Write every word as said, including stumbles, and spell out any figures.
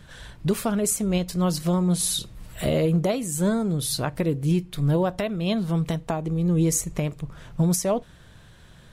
do fornecimento, nós vamos, é, em dez anos, acredito, né, ou até menos, vamos tentar diminuir esse tempo. Vamos ser